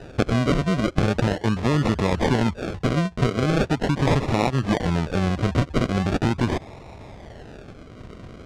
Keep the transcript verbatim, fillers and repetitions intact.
veränderten Wetter- und Wohnsituation bringt personenspezifische Fragen wie einen engen Kontakt zu einem